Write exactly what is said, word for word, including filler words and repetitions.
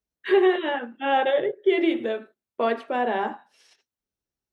Para, querida, pode parar.